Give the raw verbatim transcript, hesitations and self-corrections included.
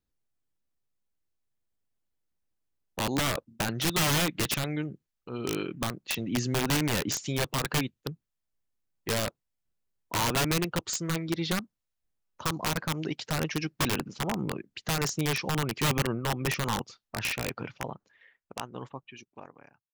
Valla bence de öyle. Geçen gün e, ben şimdi İzmir'deyim ya, İstinye Park'a gittim. Ya A V M'nin kapısından gireceğim. Tam arkamda iki tane çocuk belirdi, tamam mı? Bir tanesinin yaşı on on iki, öbürünün on beş on altı aşağı yukarı falan. Benden ufak çocuklar bayağı.